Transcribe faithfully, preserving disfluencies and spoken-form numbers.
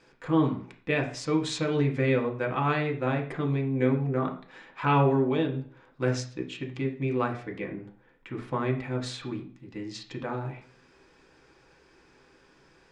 Come, death so subtly veiled that I thy coming know not how or when, lest it should give me life again, to find how sweet it is to die.